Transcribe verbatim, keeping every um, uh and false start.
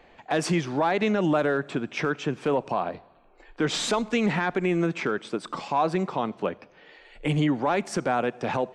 as he's writing a letter to the church in Philippi, there's something happening in the church that's causing conflict, and he writes about it to help